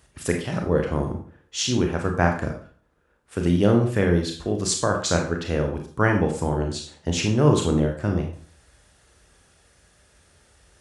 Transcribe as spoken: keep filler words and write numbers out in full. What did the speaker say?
If the cat were at home, she would have her backup. For the young fairies pull the sparks out of her tail with bramble thorns, and she knows when they are coming.